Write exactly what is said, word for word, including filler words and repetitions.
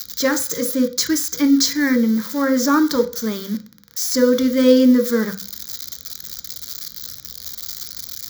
Just as they twist and turn in the horizontal plane, so do they in the vertical.